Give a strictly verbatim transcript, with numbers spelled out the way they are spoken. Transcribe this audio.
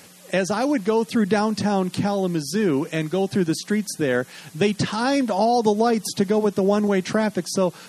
as I would go through downtown Kalamazoo and go through the streets there, they timed all the lights to go with the one-way traffic. So